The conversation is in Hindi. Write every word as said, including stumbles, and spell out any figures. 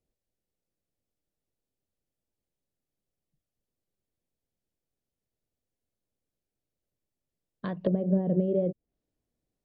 हाँ तो मैं घर में ही रहती